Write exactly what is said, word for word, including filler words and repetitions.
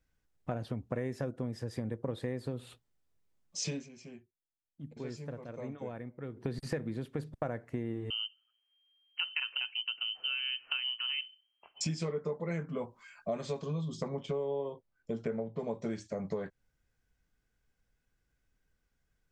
para su empresa, automatización de procesos Sí, sí, sí, y eso es pues tratar de innovar importante. en productos y servicios pues para que... Sí, sobre todo, por ejemplo, a nosotros nos gusta mucho el tema automotriz, tanto de